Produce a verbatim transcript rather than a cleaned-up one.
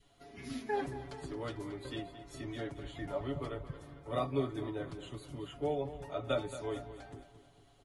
Сегодня мы всей семьей пришли на выборы в родную для меня шестую школу, отдали свой